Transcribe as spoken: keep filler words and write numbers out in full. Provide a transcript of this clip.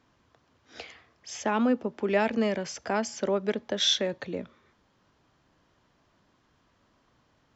самый популярный рассказ роберта шекли